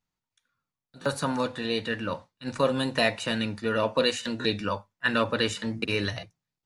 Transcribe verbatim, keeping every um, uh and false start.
Other somewhat related law enforcement actions include Operation Gridlock and Operation Daylight.